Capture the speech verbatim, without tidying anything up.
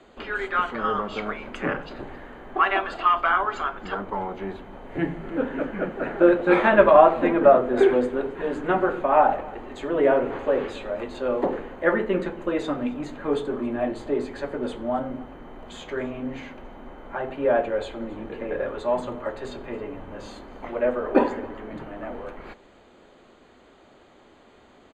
Security dot com screencast. My name is Tom Bowers. I'm a temp. Apologies. the, the kind of odd thing about this was that is number five. It's really out of place, right? So everything took place on the east coast of the United States, except for this one strange I P address from the U K that was also participating in this, whatever it was they were doing to my network.